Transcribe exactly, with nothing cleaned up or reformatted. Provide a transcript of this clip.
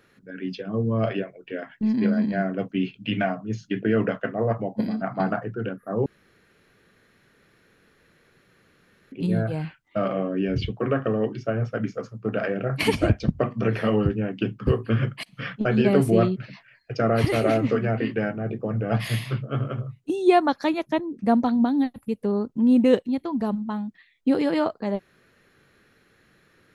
dari Jawa yang udah istilahnya mm-hmm. lebih dinamis gitu ya, udah kenal lah mau kemana-mana mm-hmm. itu udah tahu. Jadinya iya. uh, ya syukurlah kalau misalnya saya bisa satu daerah bisa cepat bergaulnya gitu. Tadi iya itu sih. Buat acara-acara untuk nyari dana di Kondangan. Iya, makanya kan gampang banget gitu. Ngidenya tuh gampang. Yuk, yuk, yuk.